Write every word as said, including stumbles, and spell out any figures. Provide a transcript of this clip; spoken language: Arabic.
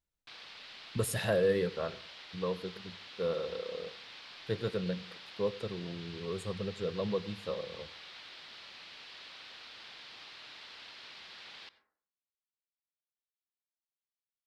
بس حقيقية فعلا، اللي هو فكرة آه، فكرة إنك تتوتر ويظهر منك زي اللمبة دي، ف